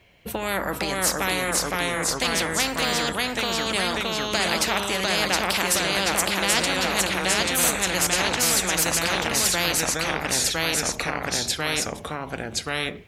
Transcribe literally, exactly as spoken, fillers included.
For or be inspired, inspired, things are wrinkled, things are wrinkled, you know. But I talked the other day about casting notes. Imagine, imagine, imagine, to my self-confidence, right? Self-confidence, right? Self-confidence, right? Self-confidence, right?